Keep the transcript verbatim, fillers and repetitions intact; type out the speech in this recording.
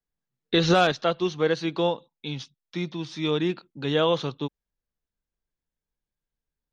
Ez da estatus bereziko instituziorik gehiago sortuko.